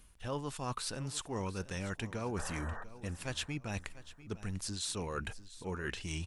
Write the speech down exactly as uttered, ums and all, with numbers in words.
Tell the fox and the squirrel that they are to go with you, and fetch me back the prince's sword, ordered he.